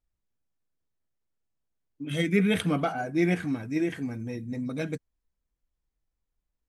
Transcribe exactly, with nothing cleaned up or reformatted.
ما هي دي الرخمه بقى، دي رخمه، دي رخمه ان إن المجال بت...